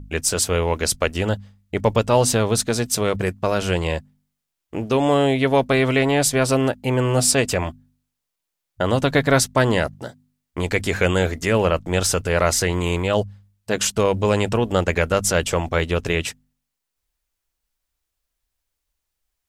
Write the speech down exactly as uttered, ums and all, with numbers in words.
в лице своего господина и попытался высказать свое предположение. «Думаю, его появление связано именно с этим». Оно-то как раз понятно. Никаких иных дел Ратмир с этой расой не имел, так что было нетрудно догадаться, о чем пойдет речь.